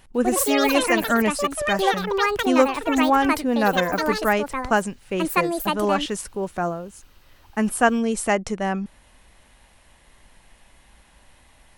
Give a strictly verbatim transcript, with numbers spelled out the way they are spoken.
With a serious and earnest expression, he looked from one to another of the bright, pleasant faces of the luscious schoolfellows, and suddenly said to them,